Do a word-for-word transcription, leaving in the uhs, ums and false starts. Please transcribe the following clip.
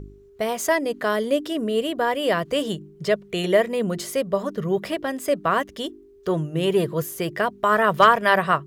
पैसा निकालने की मेरी बारी आते ही जब टेलर ने मुझसे बहुत रूखेपन से बात की तो मेरे गुस्से का पारावार न रहा।